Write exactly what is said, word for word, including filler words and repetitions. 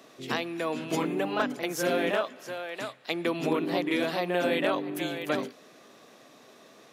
Anh đâu muốn nước mắt anh rơi đâu, anh đâu muốn hai đứa hai nơi đâu. Vì vậy